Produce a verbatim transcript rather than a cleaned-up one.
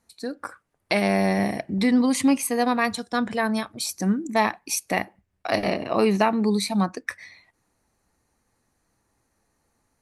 Buluştuk. Ee, dün buluşmak istedi ama ben çoktan plan yapmıştım ve işte e, o yüzden buluşamadık.